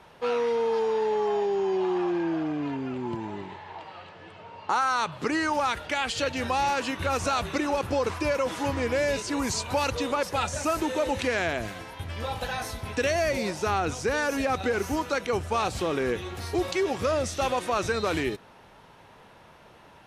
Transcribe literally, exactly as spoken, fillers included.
Abriu a caixa de mágicas, abriu a porteira o Fluminense, o Sport vai passando como quer. três a zero e a pergunta que eu faço, Ale, o que o Hans estava fazendo ali?